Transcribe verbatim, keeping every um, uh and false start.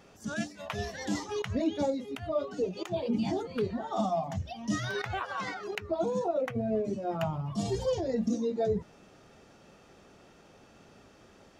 Mica i secondi, i secondi no! Povera! Vedi mica i